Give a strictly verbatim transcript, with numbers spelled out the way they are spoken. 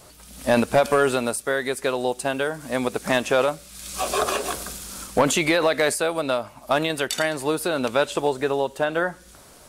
And the peppers and the asparagus get a little tender in with the pancetta. Once you get, like I said, when the onions are translucent and the vegetables get a little tender,